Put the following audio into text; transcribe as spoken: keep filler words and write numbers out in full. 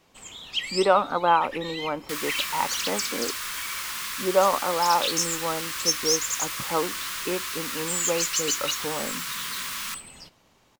You don't allow anyone to just access it. You don't allow anyone to just approach it in any way, shape, or form.